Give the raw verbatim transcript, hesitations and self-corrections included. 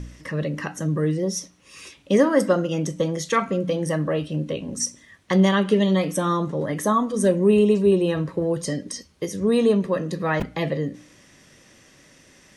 covered in cuts and bruises. He's always bumping into things, dropping things and breaking things. And then I've given an example. Examples are really, really important. It's really important to provide evidence.